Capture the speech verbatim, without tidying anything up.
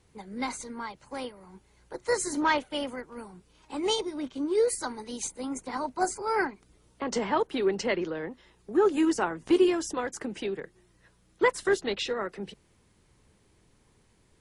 and a mess in my playroom, but this is my favorite room, and maybe we can use some of these things to help us learn. And to help you and Teddy learn, we'll use our Video Smarts computer. Let's first make sure our computer...